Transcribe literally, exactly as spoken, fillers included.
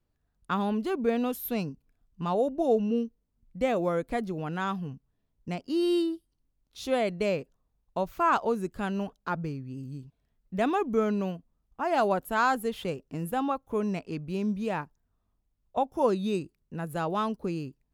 Ahomgye bere no swing ma wɔbɔ mu dɛ wɔrekagye wɔn ahom na ee kyerɛ dɛ ɔfa a ozika no abawie. Dɛm bere no ɔyɛ wɔtaa dze hwɛ nzɛmba kron na ebien bi a ɔkɔɔ yie na dza wankɔ yie